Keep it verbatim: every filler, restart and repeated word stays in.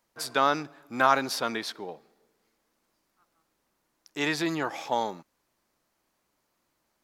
It's done not in Sunday school. It is in your home.